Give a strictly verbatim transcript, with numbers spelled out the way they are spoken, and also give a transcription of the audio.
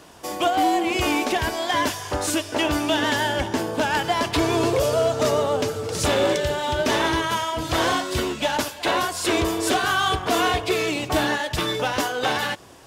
Berikanlah senyuman padaku, oh, selamat tinggal kasih sampai kita jumpa lagi.